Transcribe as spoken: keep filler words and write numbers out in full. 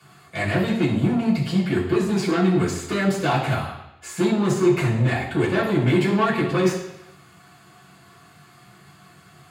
and everything you need to keep your business running with Stamps dot com. Seamlessly connect with every major marketplace